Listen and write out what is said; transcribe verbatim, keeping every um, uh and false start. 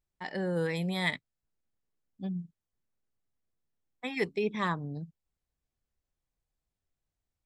เออไอเนี่ยอืมไม่ยุติธรรม